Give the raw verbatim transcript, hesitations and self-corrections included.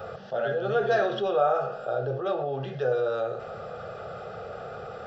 there's another guy also lah uh the fellow who did the